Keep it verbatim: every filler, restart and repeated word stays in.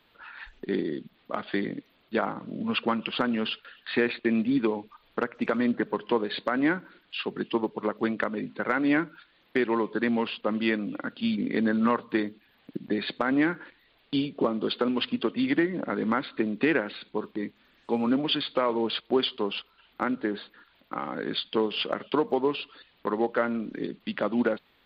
eh, hace ya unos cuantos años se ha extendido prácticamente por toda España, sobre todo por la cuenca mediterránea, pero lo tenemos también aquí en el norte de España. Y cuando está el mosquito tigre, además te enteras, porque como no hemos estado expuestos antes a estos artrópodos, provocan eh, picaduras